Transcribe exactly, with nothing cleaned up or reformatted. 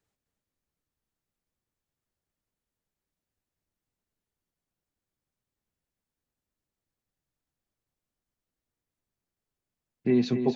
Sí, es un poco